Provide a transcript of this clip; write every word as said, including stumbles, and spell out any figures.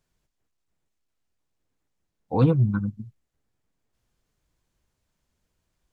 Ủa nhưng mà